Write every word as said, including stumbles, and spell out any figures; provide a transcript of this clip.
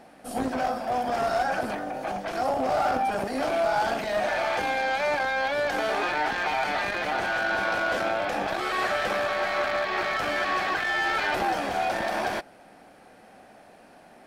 Sweet love woman, no one to feel like it.